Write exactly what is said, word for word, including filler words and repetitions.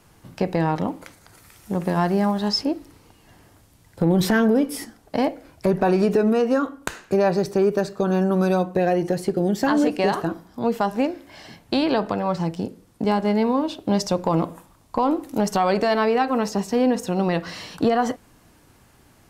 que pegarlo. Lo pegaríamos así. Como un sándwich. ¿Eh? El palillito en medio y las estrellitas con el número pegadito así como un sándwich. Así queda, está. Muy fácil. Y lo ponemos aquí. Ya tenemos nuestro cono con nuestro arbolito de Navidad, con nuestra estrella y nuestro número. Y ahora